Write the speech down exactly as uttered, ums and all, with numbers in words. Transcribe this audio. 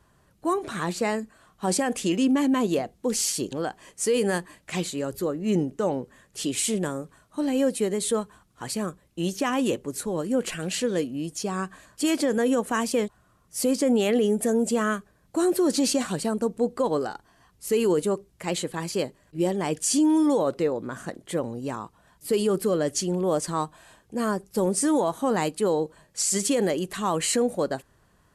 光爬山好像体力慢慢也不行了，所以呢开始要做运动体适能，后来又觉得说好像瑜伽也不错，又尝试了瑜伽，接着呢又发现随着年龄增加，光做这些好像都不够了，所以我就开始发现原来经络对我们很重要，所以又做了经络操。那总之我后来就实践了一套生活的